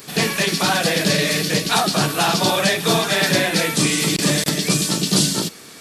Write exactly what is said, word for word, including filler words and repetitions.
Imparerete a far l'amore come le regine.